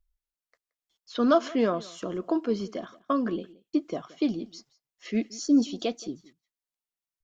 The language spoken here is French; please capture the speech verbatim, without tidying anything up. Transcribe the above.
Son influence sur le compositeur anglais Peter Phillips fut significative.